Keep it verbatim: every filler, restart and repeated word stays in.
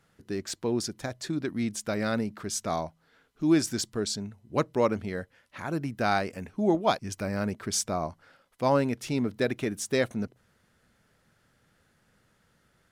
They expose a tattoo that reads Daiane Cristal. Who is this person? What brought him here? How did he die? And who or what is Daiane Cristal? Following a team of dedicated staff from the